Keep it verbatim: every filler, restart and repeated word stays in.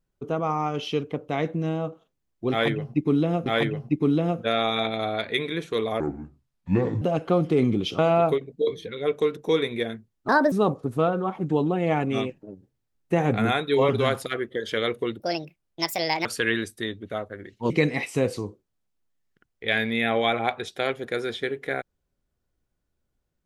تبع الشركة بتاعتنا والحاجات ايوه، دي كلها الحاجات ايوه. دي كلها. ده انجلش ولا عربي؟ لا ده اكونت انجلش. كولد كول، شغال كولد كولينج يعني. اه بالظبط، فالواحد والله اه، يعني تعب من انا عندي الحوار برضه واحد ده. صاحبي كان شغال كولد كولينج، نفس ال نفس الريل استيت بتاعتك دي. والله كان احساسه. يعني هو على- اشتغل في كذا شركة.